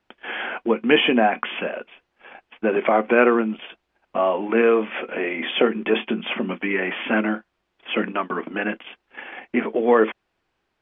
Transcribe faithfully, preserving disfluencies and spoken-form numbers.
What Mission Act says is that if our veterans uh, live a certain distance from a V A center, a certain number of minutes, if or if